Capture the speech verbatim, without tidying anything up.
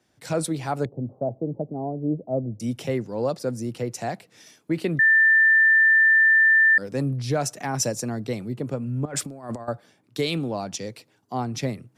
because we have the compression technologies of Z K rollups, of Z K tech, we can than just assets in our game. We can put much more of our game logic on chain.